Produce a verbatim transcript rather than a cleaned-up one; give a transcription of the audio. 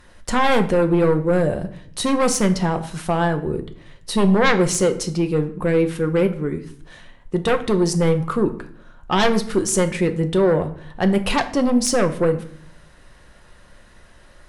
Tired though we all were, two were sent out for firewood. Two more were set to dig a grave for Redruth. The doctor was named Cook. I was put sentry at the door, and the captain himself went